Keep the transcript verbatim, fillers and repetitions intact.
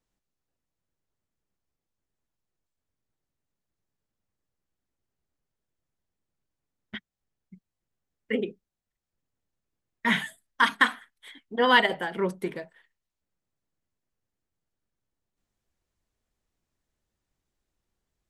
Sí. No barata, rústica.